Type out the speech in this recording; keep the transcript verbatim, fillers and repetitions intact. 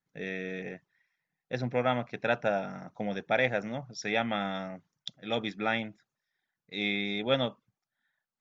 Eh, es un programa que trata como de parejas, ¿no? Se llama Love is Blind. Y bueno,